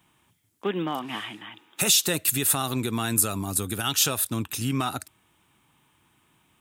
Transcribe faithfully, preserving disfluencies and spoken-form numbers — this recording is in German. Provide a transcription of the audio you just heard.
Guten Morgen, Herr Heinlein. Hashtag Wir fahren gemeinsam, also Gewerkschaften und Klimaakt.